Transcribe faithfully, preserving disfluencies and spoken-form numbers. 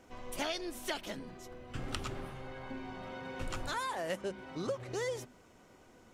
Ten seconds. Oh, look who's